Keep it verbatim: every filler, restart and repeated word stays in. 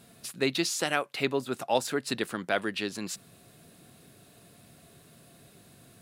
They just set out tables with all sorts of different beverages and